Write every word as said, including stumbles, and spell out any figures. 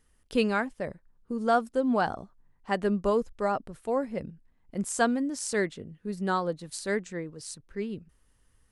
King Arthur, who loved them well, had them both brought before him, and summoned the surgeon whose knowledge of surgery was supreme.